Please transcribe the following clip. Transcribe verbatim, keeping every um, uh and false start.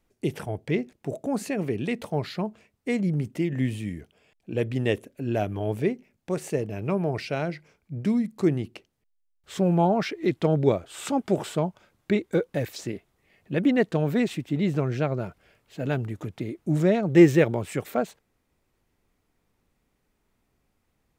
et tremper pour conserver les tranchants et limiter l'usure. La binette lame en V possède un emmanchage douille conique. Son manche est en bois cent pour cent P E F C. La binette en V s'utilise dans le jardin. Sa lame du côté ouvert désherbe en surface